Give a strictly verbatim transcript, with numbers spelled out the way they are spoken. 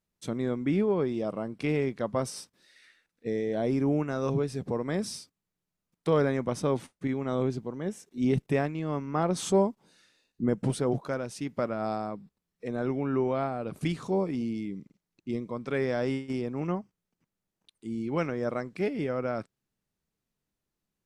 sonido en vivo y arranqué capaz eh, a ir una o dos veces por mes. Todo el año pasado fui una o dos veces por mes y este año en marzo me puse a buscar así para en algún lugar fijo y, y encontré ahí en uno. Y bueno, y arranqué y ahora